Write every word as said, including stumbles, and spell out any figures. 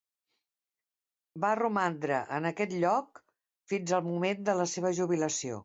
Va romandre en aquest lloc fins al moment de la seva jubilació.